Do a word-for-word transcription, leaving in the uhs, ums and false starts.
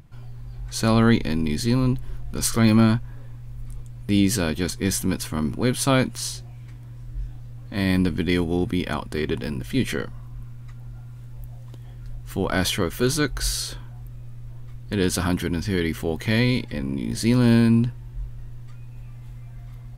salary in New Zealand. Disclaimer, these are just estimates from websites, and the video will be outdated in the future. For astrophysics, it is one hundred thirty-four K in New Zealand.